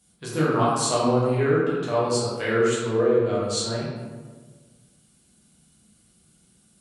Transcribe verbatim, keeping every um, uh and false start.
Is there not someone here to tell us a fair story about a saint?